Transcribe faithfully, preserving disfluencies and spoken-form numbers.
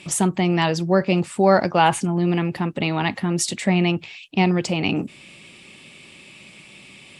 something that is working for a glass and aluminum company when it comes to training and retaining